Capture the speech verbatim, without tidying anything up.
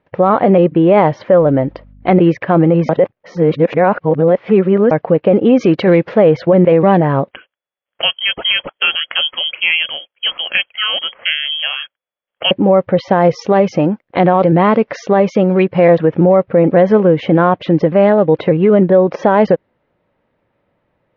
Pla an A B S filament, and these companies are quick and easy to replace when they run out. More precise slicing and automatic slicing repairs with more print resolution options available to you and build size.